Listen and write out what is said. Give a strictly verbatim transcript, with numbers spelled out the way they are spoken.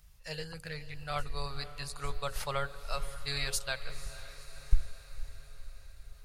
Elijah Craig did not go with this group but followed a few years later.